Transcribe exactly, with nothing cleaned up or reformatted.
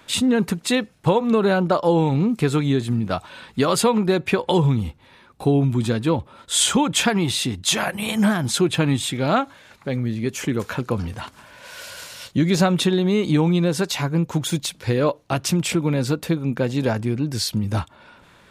신년 특집 범 노래한다 어흥 계속 이어집니다. 여성 대표 어흥이 고음 부자죠. 소찬휘 씨, 잔인한 소찬휘 씨가 백뮤직에 출격할 겁니다. 육이삼칠 님이 용인에서 작은 국수집 해요. 아침 출근해서 퇴근까지 라디오를 듣습니다.